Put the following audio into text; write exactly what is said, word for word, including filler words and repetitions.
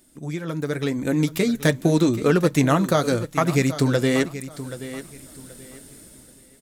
உயிரிழந்தவர்களின் எண்ணிக்கை தற்போது எழுபத்தி நான்காக அதிகரித்துள்ளது.